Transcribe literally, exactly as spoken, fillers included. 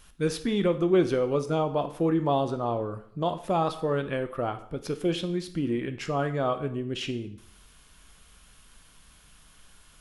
The speed of the Whizzer was now about forty miles an hour, not fast for an aircraft, but sufficiently speedy in trying out a new machine.